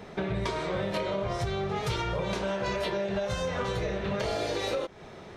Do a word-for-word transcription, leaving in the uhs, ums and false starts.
Mis sueños, una revelación que muere.